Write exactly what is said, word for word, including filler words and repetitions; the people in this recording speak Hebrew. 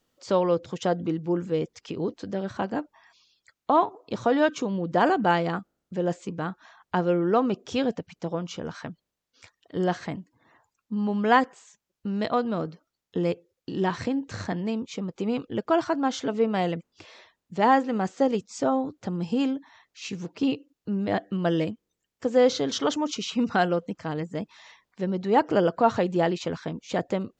ליצור לו תחושת בלבול ותקיעות, דרך אגב, או יכול להיות שהוא מודע לבעיה ולסיבה, אבל הוא לא מכיר את הפתרון שלכם. לכן, מומלץ מאוד מאוד להכין תכנים שמתאימים לכל אחד מהשלבים האלה, ואז למעשה ליצור תמהיל שיווקי מלא, כזה של שלוש מאות ושישים מעלות נקרא לזה, ומדויק ללקוח האידיאלי שלכם, שאתם